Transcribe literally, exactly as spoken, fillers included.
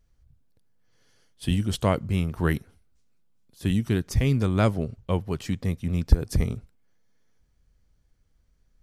so you can start being great, so you could attain the level of what you think you need to attain.